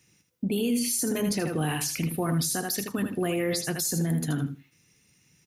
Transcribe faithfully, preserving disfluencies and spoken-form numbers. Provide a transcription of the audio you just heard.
These cementoblasts can form subsequent layers of cementum.